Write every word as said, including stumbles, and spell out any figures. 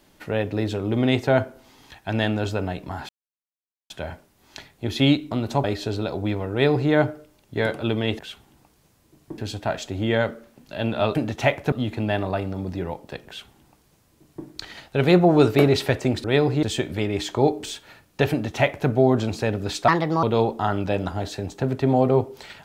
red laser illuminator, and then there's the Nightmaster. You'll see on the top device there's a little weaver rail here, your illuminators just attached to here, and a detector. You can then align them with your optics. They're available with various fittings rail here to suit various scopes, different detector boards instead of the standard model, and then the high sensitivity model.